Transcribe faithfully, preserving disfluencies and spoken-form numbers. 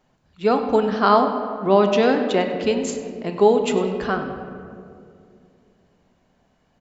Yong Pung How, Roger Jenkins and Goh Choon Kang.